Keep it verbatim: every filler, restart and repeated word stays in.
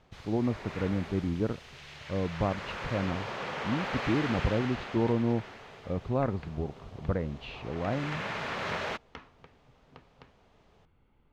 склона Сакраменто-Ривер, Барч-Хэннон, и теперь направились в сторону Кларксбург, Бренч Лайн.